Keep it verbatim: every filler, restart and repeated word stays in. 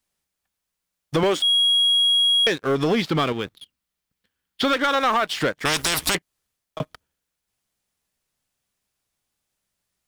the most or the least amount of wins. So they got on a hot stretch, right? They've picked up